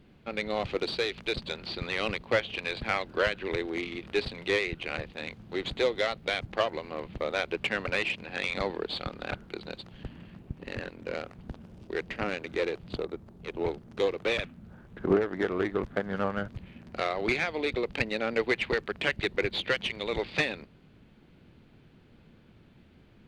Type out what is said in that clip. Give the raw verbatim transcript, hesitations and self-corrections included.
Sounding off at a safe distance, and the only question is how gradually we disengage, I think. We've still got that problem of uh, that determination hanging over us on that business. And uh, we're trying to get it so that it will go to bed. Did we ever get a legal opinion on that? Uh, we have a legal opinion under which we're protected, but it's stretching a little thin.